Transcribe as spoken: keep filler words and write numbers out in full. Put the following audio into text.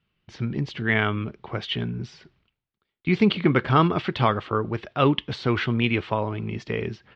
Some Instagram questions. Do you think you can become a photographer without a social media following these days?